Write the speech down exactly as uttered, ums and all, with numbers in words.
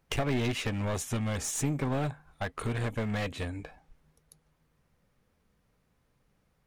Retaliation was the most singular I could have imagined.